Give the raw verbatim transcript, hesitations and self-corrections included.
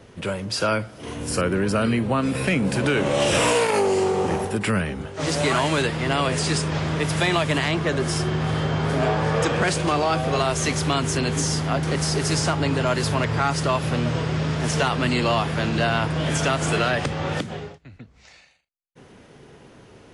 dream, so... So there is only one thing to do. Live the dream. Just get on with it, you know, it's just... It's been like an anchor that's depressed my life for the last six months, and it's it's, it's just something that I just want to cast off and, and start my new life, and uh, it starts today.